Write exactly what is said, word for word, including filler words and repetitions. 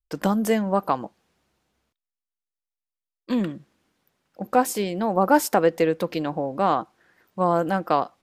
と断然和かも。うん。お菓子の和菓子食べてる時の方が、わあ、なんか